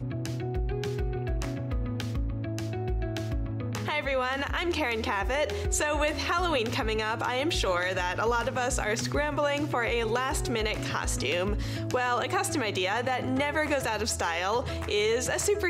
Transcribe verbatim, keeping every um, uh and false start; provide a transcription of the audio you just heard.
Hi everyone, I'm Karen Cavett. So with Halloween coming up, I am sure that a lot of us are scrambling for a last-minute costume. Well, a costume idea that never goes out of style is a super